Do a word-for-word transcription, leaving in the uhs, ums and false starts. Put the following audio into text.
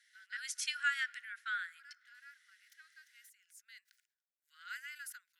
I was too high up and refined.